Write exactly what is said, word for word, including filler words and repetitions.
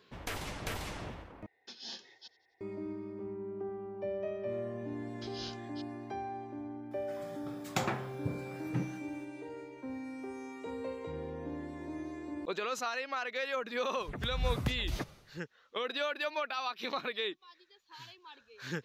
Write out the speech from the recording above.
ओ चलो सारे मार गए जी, उठ जाओ फिल्म होगी। उठ जाओ उठ जाओ, मोटा वाकई मार गई।